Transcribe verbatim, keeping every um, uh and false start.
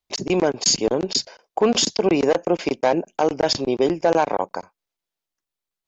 dimensions, construïda aprofitant el desnivell de la roca.